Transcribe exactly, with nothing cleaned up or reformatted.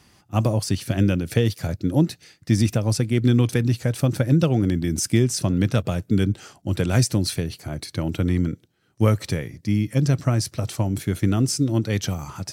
aber auch sich verändernde Fähigkeiten und die sich daraus ergebende Notwendigkeit von Veränderungen in den Skills von Mitarbeitenden und der Leistungsfähigkeit der Unternehmen. Workday, die Enterprise-Plattform für Finanzen und H R, hat